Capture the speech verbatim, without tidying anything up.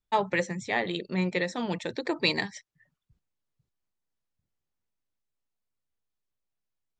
o presencial y me interesó mucho. ¿Tú qué opinas?